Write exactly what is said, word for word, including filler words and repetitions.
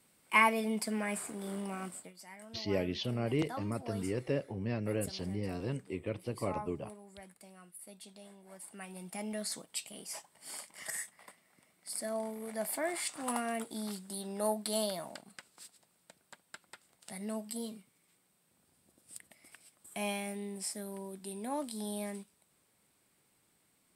added into my singing monsters. I don't know. Sia gizonari ematen diete umea noren senia den ikertzeko ardura. I'm fidgeting with my Nintendo Switch case. So the first one is the Noggin. The Noggin. And so the Noggin